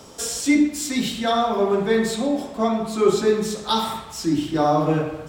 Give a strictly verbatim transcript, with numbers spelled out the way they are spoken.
siebzig Jahre und wenn es hochkommt, so sind es achtzig Jahre